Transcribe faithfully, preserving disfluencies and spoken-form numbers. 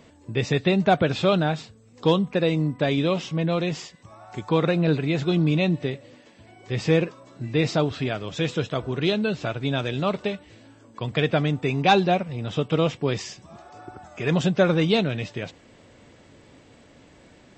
de setenta personas con treinta y dos menores que corren el riesgo inminente de ser desahuciados. Esto está ocurriendo en Sardina del Norte, concretamente en Gáldar, y nosotros pues queremos entrar de lleno en este aspecto.